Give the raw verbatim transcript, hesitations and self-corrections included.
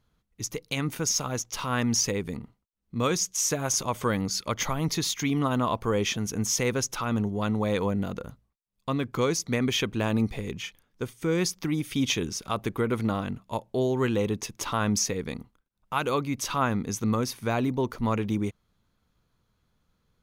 is to emphasize time saving. Most SaaS offerings are trying to streamline our operations and save us time in one way or another. On the Ghost membership landing page, the first three features out the grid of nine are all related to time saving. I'd argue time is the most valuable commodity we have.